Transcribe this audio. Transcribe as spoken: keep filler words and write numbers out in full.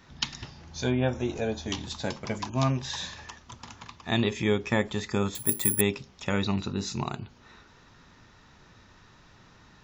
So you have the editor, you just type whatever you want, and if your character goes a bit too big, it carries on to this line.